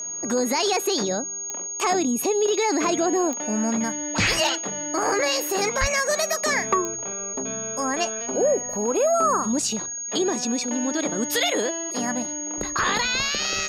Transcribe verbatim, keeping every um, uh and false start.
ございやせんよ。タウリン せんミリグラム 配合のおもんな。えっ、おめえ先輩殴れたか。あれ、おう、これはもしや今事務所に戻れば移れる。やべえ。あれ